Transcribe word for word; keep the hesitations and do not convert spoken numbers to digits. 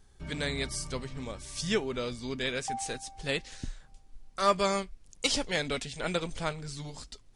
Ich bin dann jetzt, glaube ich, Nummer vier oder so, der das jetzt let's playt. Aber ich habe mir einen deutlich anderen Plan gesucht